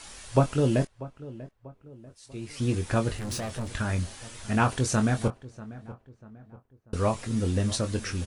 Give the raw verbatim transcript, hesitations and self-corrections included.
Butler let Butler let Butler let Stacy recovered himself in time, and after some effort, the rock in the limbs of the tree.